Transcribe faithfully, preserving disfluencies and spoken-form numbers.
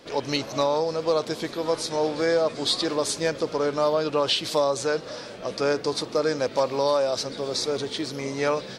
Odmítnou nebo ratifikovat smlouvy a pustit vlastně to projednávání do další fáze a to je to, co tady nepadlo a já jsem to ve své řeči zmínil.